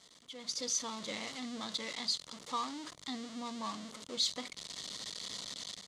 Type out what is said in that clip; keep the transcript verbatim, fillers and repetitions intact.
dressed as father and mother as Papang and Mamang, respectively.